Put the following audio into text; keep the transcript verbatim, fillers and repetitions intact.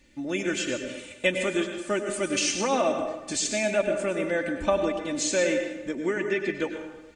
leadership. And for the, for, for the shrub to stand up in front of the American public and say that we're addicted to